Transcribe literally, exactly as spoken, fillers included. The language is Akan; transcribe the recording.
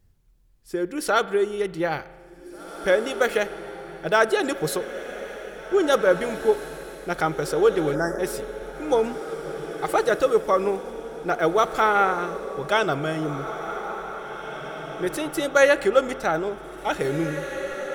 sɛ edu saa bere yi yɛ a pani bɛhwɛ adagye ni poso wonya baabi mpo na kampɛsɛ wode wo nan asi mmom afagya to bepɔ no na ɛwa paa wɔ Ghana man yi mu ne tenten bɛyɛ kilomita no ahanum